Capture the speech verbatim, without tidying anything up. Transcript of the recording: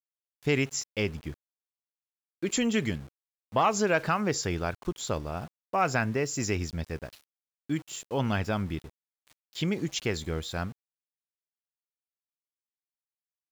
Ferit Edgü. Üçüncü gün. Bazı rakam ve sayılar kutsala, bazen de size hizmet eder. Üç onlardan biri. Kimi üç kez görsem,